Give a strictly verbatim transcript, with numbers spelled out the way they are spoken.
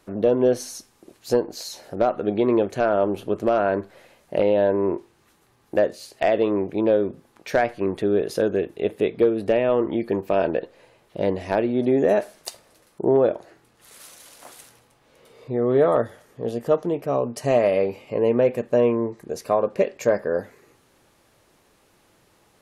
I've done this since about the beginning of times with mine, and that's adding, you know, tracking to it so that if it goes down, you can find it. And how do you do that? Well, here we are. There's a company called Tag, and they make a thing that's called a pet tracker.